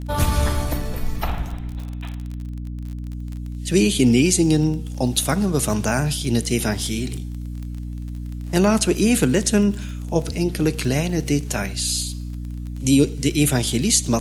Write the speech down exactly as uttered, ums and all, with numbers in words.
Twee genezingen ontvangen we vandaag in het evangelie. En laten we even letten op enkele kleine details die de evangelist